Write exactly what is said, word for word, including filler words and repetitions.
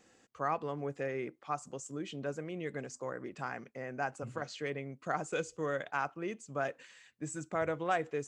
problem with a possible solution doesn't mean you're going to score every time. And that's a frustrating process for athletes, but this is part of life. There's